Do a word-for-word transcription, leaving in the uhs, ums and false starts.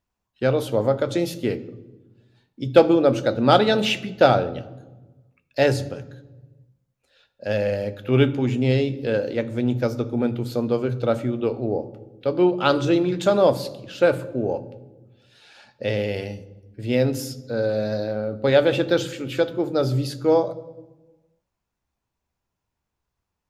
Jarosława Kaczyńskiego. I to był na przykład Marian Śpitalniak, esbek, który później, jak wynika z dokumentów sądowych, trafił do U O P. To był Andrzej Milczanowski, szef U O P. Więc pojawia się też wśród świadków nazwisko